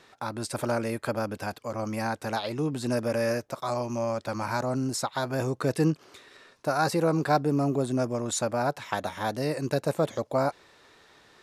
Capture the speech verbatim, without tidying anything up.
ኣብ ዝተፈላለዩ ከባቢታት ኦሮሚያ ተላዒሉ ብዝነበረ ተቃውሞ ተማሃሮን ሰዓበ ሁከትን ተኣሲሮም ካብ መንጎ ዝነበሩ ሰባት ሓደ ሓደ እንተተፈትሑ እኳ